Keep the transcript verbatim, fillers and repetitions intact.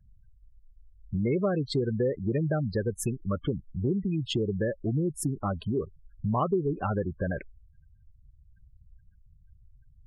நேவாரைச் சேர்ந்த இரண்டாம் ஜகத்சிங் மற்றும் பூந்தியைச் சேர்ந்த உமேத் சிங் ஆகியோர் மாதேவை ஆதரித்தனர்.